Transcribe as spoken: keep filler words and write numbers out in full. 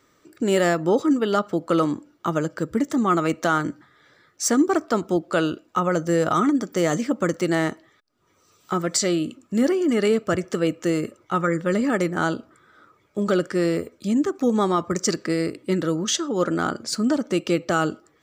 நிற போகன்வில்லா பூக்களும் அவளுக்கு பிடித்தமானவைத்தான். செம்பரத்தம் பூக்கள் அவளது ஆனந்தத்தை அதிகப்படுத்தின. அவற்றை நிறைய நிறைய பறித்து வைத்து அவள் விளையாடினாள். உங்களுக்கு எந்த பூ மாமா பிடிச்சிருக்கு என்று உஷா ஒரு நாள் சுந்தரத்தை கேட்டாள்.